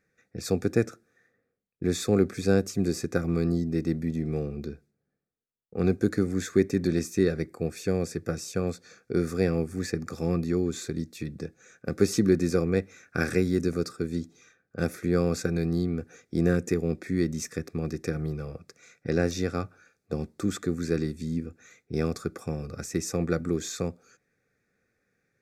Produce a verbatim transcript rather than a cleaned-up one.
Elles sont peut-être le son le plus intime de cette harmonie des débuts du monde. On ne peut que vous souhaiter de laisser avec confiance et patience œuvrer en vous cette grandiose solitude, impossible désormais à rayer de votre vie, influence anonyme, ininterrompue et discrètement déterminante. Elle agira dans tout ce que vous allez vivre et entreprendre, assez semblable au sang